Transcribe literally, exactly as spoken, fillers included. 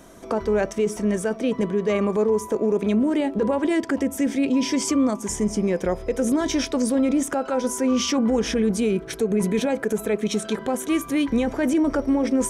которые ответственны за треть наблюдаемого роста уровня моря, добавляют к этой цифре еще семнадцать сантиметров. Это значит, что в зоне риска окажется еще больше людей. Чтобы избежать катастрофических последствий, необходимо как можно